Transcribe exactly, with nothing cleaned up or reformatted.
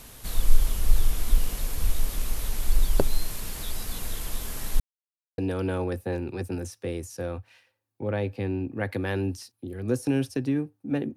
A no-no within within the space. So what I can recommend your listeners to do, may